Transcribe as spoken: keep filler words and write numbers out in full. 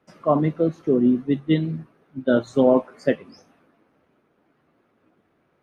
comical story within the Zork setting.